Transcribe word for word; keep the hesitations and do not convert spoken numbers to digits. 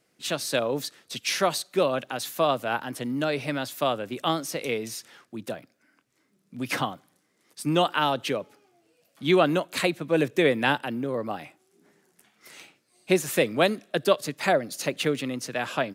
ourselves to trust God as Father and to know him as Father? The answer is we don't. We can't. It's not our job. You are not capable of doing that, and nor am I. Here's the thing. When adopted parents take children into their home,